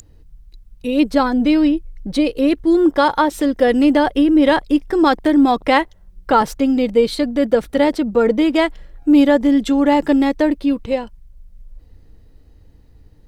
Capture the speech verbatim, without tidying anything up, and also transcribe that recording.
एह् जानदे होई जे एह् भूमिका हासल करने दा एह् मेरा इकमात्तर मौका ऐ, कास्टिंग निर्देशक दे दफतरै च बड़दे गै मेरा दिल जोरै कन्नै धड़की उट्ठेआ।